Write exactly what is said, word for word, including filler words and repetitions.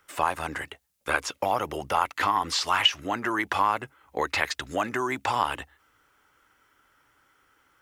five hundred. That's audible.com slash WonderyPod or text WonderyPod